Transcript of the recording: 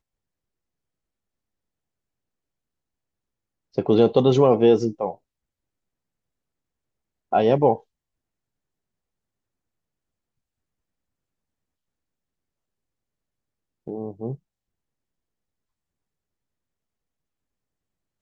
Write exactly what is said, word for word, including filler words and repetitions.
Você cozinha todas de uma vez, então. Aí é bom. Uhum.